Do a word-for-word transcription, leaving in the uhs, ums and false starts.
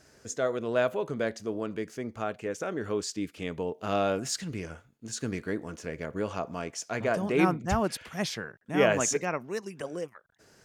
Let's start with a laugh. Welcome back to the One Big Thing podcast. I'm your host, Steve Campbell. Uh, this is gonna be a this is gonna be a great one today. I got real hot mics. I got Well, don't, now, Dave. now it's pressure. Now I'm like, Yes, I gotta really deliver.